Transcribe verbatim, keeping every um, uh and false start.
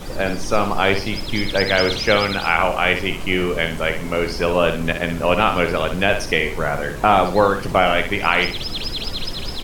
and some I C Q, like I was shown how I C Q and like Mozilla and, and oh not Mozilla, Netscape rather, uh, worked by like the I